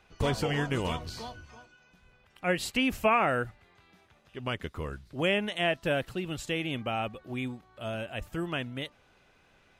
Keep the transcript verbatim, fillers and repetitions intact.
Play some of your new ones. All right, Steve Farr. Give Mike a chord. When at uh, Cleveland Stadium, Bob, we uh, I threw my mitt